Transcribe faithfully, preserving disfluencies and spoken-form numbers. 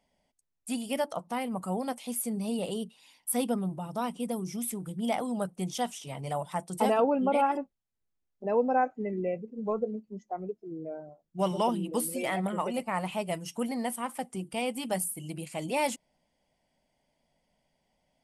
تيجي كده تقطعي المكرونه تحسي ان هي ايه، سايبه من بعضها كده وجوسي وجميله قوي وما بتنشفش، يعني لو حطيتيها انا في اول مره الثلاجه. اعرف انا اول مره اعرف ان البيكنج باودر ممكن نستعمله في الصوصات والله اللي هي بصي انا ما الاكل هقول وكده. لك على حاجه، مش كل الناس عارفه التكايه دي، بس اللي بيخليها